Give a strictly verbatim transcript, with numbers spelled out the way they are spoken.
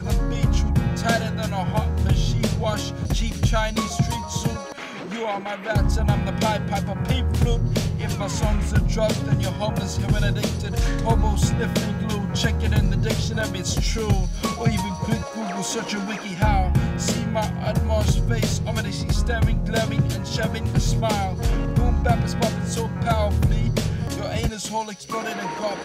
can beat you. Tighter than a hot machine wash, cheap Chinese street suit. You are my rats and I'm the Pied Piper peep flute. If my song's a drug, then you're homeless, heroin addicted, homo sniffing glue. Check it in the dictionary, it's true. Or even quick Google search a wiki how. See my utmost face, ominous staring, glaring and shoving a smile. Boom bap is popping so powerfully, your anus hole exploded and got